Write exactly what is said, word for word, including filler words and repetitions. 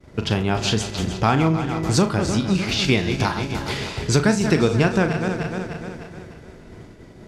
Życzenia wszystkim paniom z okazji ich święta. Z okazji tego dnia tak...